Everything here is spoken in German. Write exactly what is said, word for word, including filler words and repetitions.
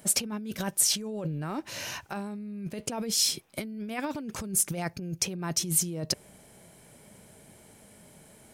das Thema Migration, ne? Ähm, wird, glaube ich, in mehreren Kunstwerken thematisiert.